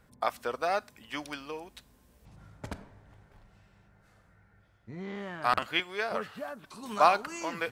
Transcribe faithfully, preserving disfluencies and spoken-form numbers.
After that, you will load. Yeah. And here we are, back on the